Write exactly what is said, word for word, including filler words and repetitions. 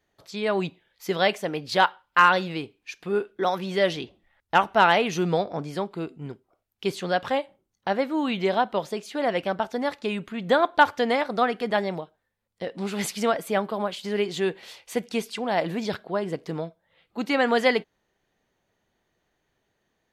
Oui, c'est vrai que ça m'est déjà arrivé. Je peux l'envisager. Alors pareil, je mens en disant que non. Question d'après. Avez-vous eu des rapports sexuels avec un partenaire qui a eu plus d'un partenaire dans les quatre derniers mois ? euh, Bonjour, excusez-moi, c'est encore moi, je suis désolée. Je... Cette question-là, elle veut dire quoi exactement ? Écoutez, mademoiselle...